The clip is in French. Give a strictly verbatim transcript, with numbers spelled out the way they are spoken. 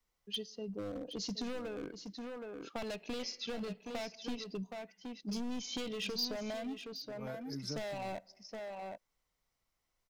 j'essaie de, c'est toujours le, c'est toujours le, je crois la clé, c'est toujours d'être proactif, de proactif, d'initier les choses soi-même, les choses soi-même, ouais, parce que ça, parce que ça,